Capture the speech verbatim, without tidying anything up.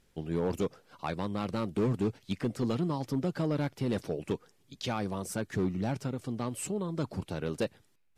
bulunuyordu. Hayvanlardan dördü yıkıntıların altında kalarak telef oldu. İki hayvansa köylüler tarafından son anda kurtarıldı.